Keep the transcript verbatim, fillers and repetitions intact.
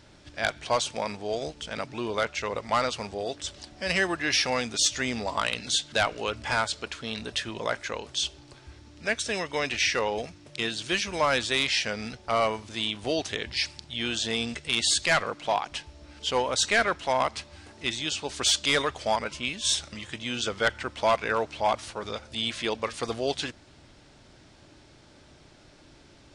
at plus one volt and a blue electrode at minus one volt, and here we're just showing the streamlines that would pass between the two electrodes. Next thing we're going to show is visualization of the voltage using a scatter plot. So a scatter plot is useful for scalar quantities. You could use a vector plot, arrow plot for the, the E field, but for the voltage